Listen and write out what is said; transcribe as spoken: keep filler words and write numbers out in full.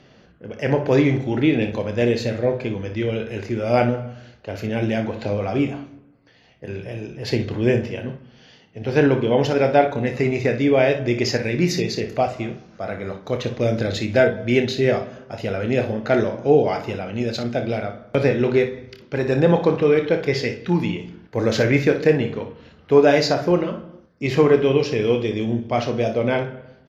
hemos podido incurrir en cometer ese error que cometió el, el ciudadano, que al final le ha costado la vida, el, el, esa imprudencia, ¿no? Entonces lo que vamos a tratar con esta iniciativa es de que se revise ese espacio para que los coches puedan transitar, bien sea hacia la avenida Juan Carlos o hacia la avenida Santa Clara. Entonces lo que pretendemos con todo esto es que se estudie por los servicios técnicos toda esa zona y sobre todo se dote de un paso peatonal